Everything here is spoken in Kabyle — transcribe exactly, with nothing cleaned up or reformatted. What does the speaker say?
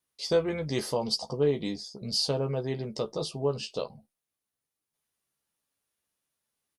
Tektabin i d-yeffɣen s teqbaylit, nessaram ad ilint aṭas n wannect-a.